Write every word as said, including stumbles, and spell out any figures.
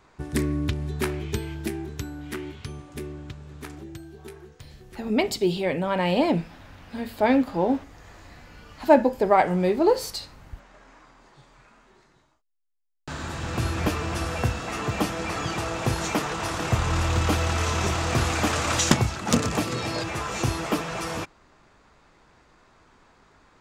They were meant to be here at nine a m. No phone call. Have I booked the right removalist?